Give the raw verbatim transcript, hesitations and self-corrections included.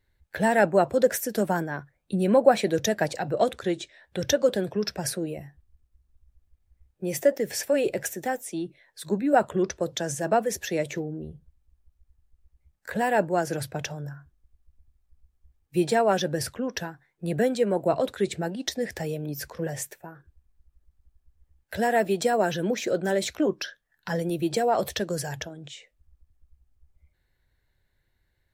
Klara była podekscytowana i nie mogła się doczekać, aby odkryć, do czego ten klucz pasuje. Niestety w swojej ekscytacji zgubiła klucz podczas zabawy z przyjaciółmi. Klara była zrozpaczona. Wiedziała, że bez klucza nie będzie mogła odkryć magicznych tajemnic królestwa. Klara wiedziała, że musi odnaleźć klucz, ale nie wiedziała, od czego zacząć.